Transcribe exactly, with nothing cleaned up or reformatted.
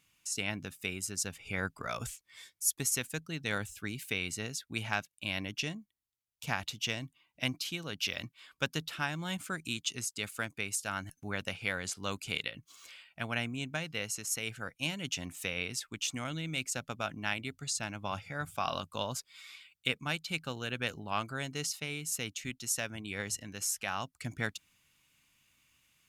understand the phases of hair growth. Specifically, there are three phases. We have anagen, catagen, and telogen, but the timeline for each is different based on where the hair is located. And what I mean by this is, say for anagen phase, which normally makes up about ninety percent of all hair follicles, it might take a little bit longer in this phase, say two to seven years in the scalp compared to